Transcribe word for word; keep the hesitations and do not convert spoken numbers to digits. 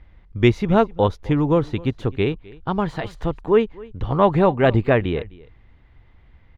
বেছিভাগ অস্থি ৰোগৰ চিকিৎসকেই আমাৰ স্বাস্থ্যতকৈ ধনকহে অগ্ৰাধিকাৰ দিয়ে।